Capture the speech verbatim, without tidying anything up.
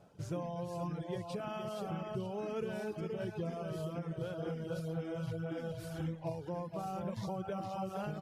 زار یکم دورت بگرده آقا من خودم